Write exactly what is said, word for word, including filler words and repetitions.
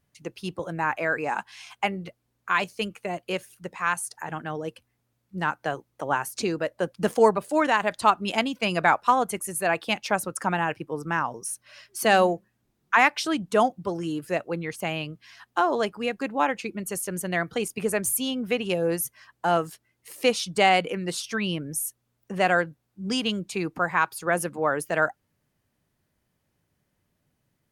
to the people in that area. And I think that if the past, I don't know, like not the the last two, but the, the four before that have taught me anything about politics, is that I can't trust what's coming out of people's mouths. So I actually don't believe that when you're saying, oh, like we have good water treatment systems and they're in place, because I'm seeing videos of fish dead in the streams that are leading to perhaps reservoirs that are